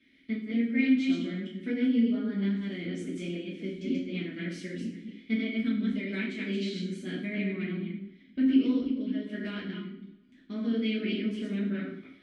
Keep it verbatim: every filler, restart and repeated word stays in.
and their grandchildren, for they knew well enough that it was the day of the fiftieth anniversary, and had come with their congratulations that very morning. But the old people had forgotten, although they were able to remember